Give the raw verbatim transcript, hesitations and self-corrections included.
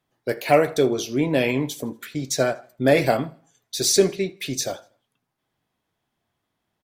The character was renamed from Peter Mayhem to simply Peter.